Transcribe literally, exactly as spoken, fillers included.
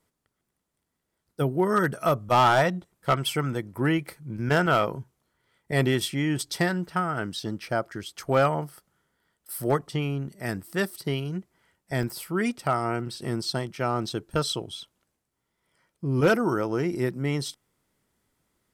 The word abide comes from the Greek meno and is used ten times in chapters twelve, fourteen, and fifteen, and three times in Saint John's epistles. Literally, it means